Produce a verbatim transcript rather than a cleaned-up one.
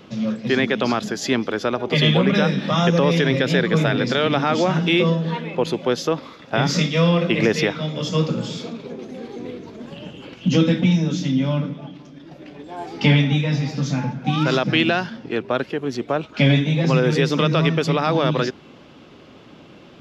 tiene que tomarse siempre. Esa es la foto simbólica que todos tienen que hacer, que está el letrero de las aguas y, por supuesto, la iglesia. Con vosotros. Yo te pido, Señor, que bendigas estos artistas. Está la pila y el parque principal. Que bendigas, como les decía hace un rato, aquí empezó las aguas.